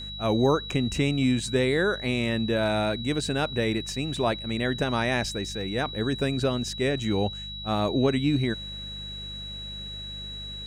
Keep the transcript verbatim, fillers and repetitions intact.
Uh, work continues there, and uh, give us an update. It seems like, I mean, every time I ask, they say, yep, everything's on schedule. Uh, what are you hearing?